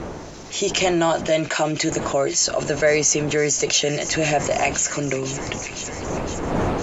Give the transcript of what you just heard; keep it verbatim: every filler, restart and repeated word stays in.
he cannot then come to the courts of the very same jurisdiction to have the acts condoned.